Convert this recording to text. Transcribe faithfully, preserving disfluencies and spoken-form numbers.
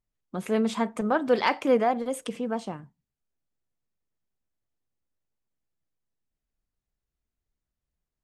اصل مش هت برضو الاكل ده الريسك فيه بشع.